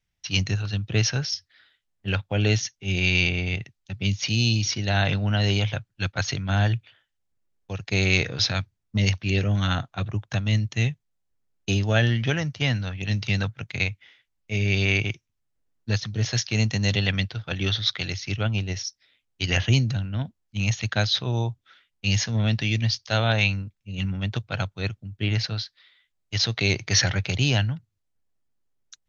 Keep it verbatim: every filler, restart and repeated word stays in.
siguientes dos empresas, en los cuales eh, también sí, sí la, en una de ellas la, la pasé mal, porque, o sea, me despidieron a- abruptamente. E igual yo lo entiendo, yo lo entiendo porque eh, las empresas quieren tener elementos valiosos que les sirvan y les, y les rindan, ¿no? Y en este caso, en ese momento yo no estaba en, en el momento para poder cumplir esos, eso que, que se requería, ¿no?